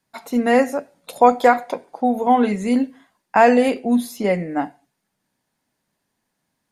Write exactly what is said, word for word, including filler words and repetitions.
Martinez, trois cartes couvrant les îles Aléoutiennes.